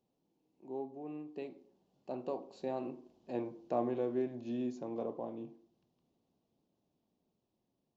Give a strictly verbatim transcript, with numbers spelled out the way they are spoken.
Goh Boon Teck Tan Tock San and Thamizhavel G Sarangapani